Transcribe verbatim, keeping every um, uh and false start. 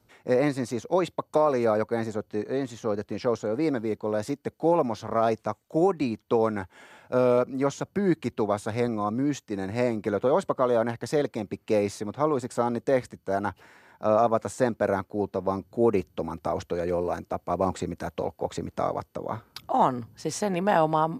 Ensin siis Oispa kaljaa, joka ensisoitettiin showssa jo viime viikolla, ja sitten kolmosraita Koditon, jossa pyykkituvassa hengaa mystinen henkilö. Tuo Oispa kalja on ehkä selkeämpi keissi, mutta haluaisitko Anni tekstittäjänä avata sen perään kuultavan Kodittoman taustoja jollain tapaa, vai onko siinä mitään tolkkoa, mitä avattavaa? On. Siis se nimenomaan